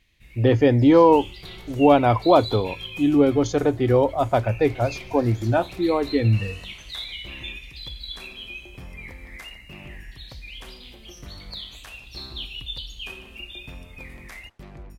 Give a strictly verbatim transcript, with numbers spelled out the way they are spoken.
Defendió Guanajuato y luego se retiró a Zacatecas con Ignacio Allende.